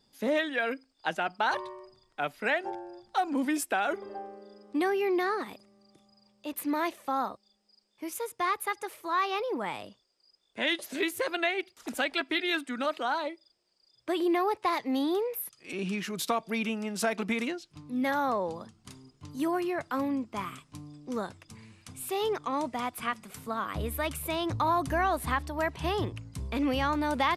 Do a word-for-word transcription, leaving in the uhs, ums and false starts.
Failure as a bat, a friend, a movie star. No, you're not. It's my fault. Who says bats have to fly anyway? Page three seventy-eight. Encyclopedias do not lie. But you know what that means? He should stop reading encyclopedias? No. You're your own bat. Look, saying all bats have to fly is like saying all girls have to wear pink. And we all know that's